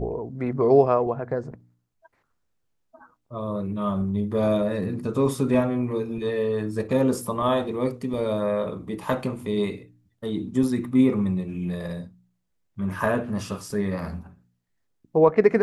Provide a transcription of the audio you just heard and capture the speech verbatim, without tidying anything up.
وبيبيعوها وهكذا. اه نعم، يبقى انت تقصد يعني ان ال- الذكاء الاصطناعي دلوقتي بقى بيتحكم في أي جزء كبير من ال من حياتنا الشخصية يعني. هو كده كده